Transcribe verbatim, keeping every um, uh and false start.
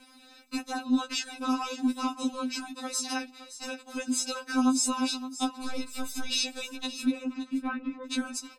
Without luxury volume, without the luxury price tag, head to winston dot com slash upgrade for free shipping and free returns.